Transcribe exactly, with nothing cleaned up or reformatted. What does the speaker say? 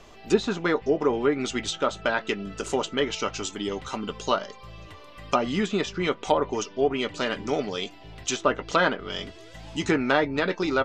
This is where orbital rings we discussed back in the first megastructures video come into play. By using a stream of particles orbiting a planet normally, just like a planet ring, you can magnetically levitate